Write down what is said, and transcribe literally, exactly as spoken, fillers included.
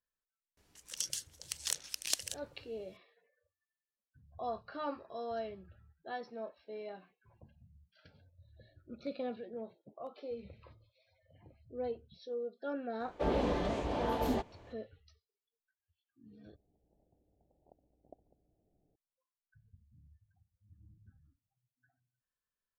Okay. Oh, come on. That's not fair. I'm taking everything off. Okay. Right, so we've done that. I need to put